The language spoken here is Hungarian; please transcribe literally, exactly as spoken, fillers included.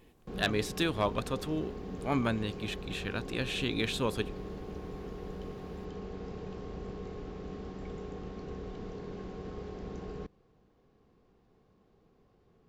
emészhető, hallgatható, van benne egy kis kísérletiesség, és szóval, hogy